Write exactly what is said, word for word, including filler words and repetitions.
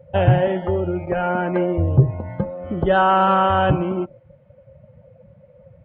है गुरु ज्ञानी ज्ञानी।